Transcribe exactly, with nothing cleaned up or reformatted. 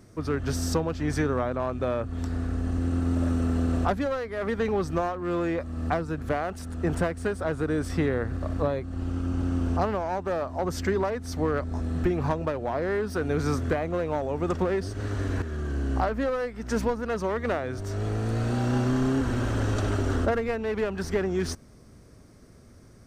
roads are just so much easier to ride on. The I feel like everything was not really as advanced in Texas as it is here. Like, I don't know, all the all the street lights were being hung by wires and it was just dangling all over the place. I feel like it just wasn't as organized. Then again, maybe I'm just getting used to